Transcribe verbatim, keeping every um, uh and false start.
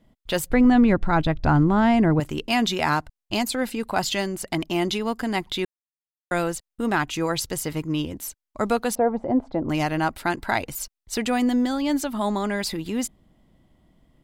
Just bring them your project online or with the Angie app, answer a few questions, and Angie will connect you with pros who match your specific needs. Or book a service instantly at an upfront price. So join the millions of homeowners who use